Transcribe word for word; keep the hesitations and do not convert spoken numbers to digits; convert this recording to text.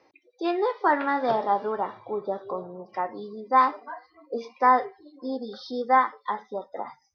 Tiene forma de herradura, cuya concavidad está dirigida hacia atrás.